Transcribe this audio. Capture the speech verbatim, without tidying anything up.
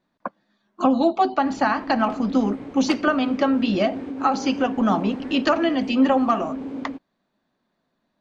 Algú pot pensar que en el futur possiblement canvia el cicle econòmic i tornen a tindre un valor.